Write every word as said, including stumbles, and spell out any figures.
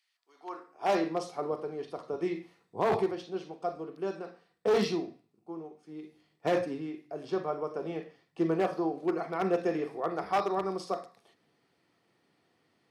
ويقول هاي المصلحة الوطنية تقتضي، وهو كيفاش نجم نقدموا لبلادنا، اجوا نكونوا في هذه الجبهة الوطنية كما ناخذوا. نقول احنا عندنا تاريخ وعندنا حاضر وعندنا مستقبل.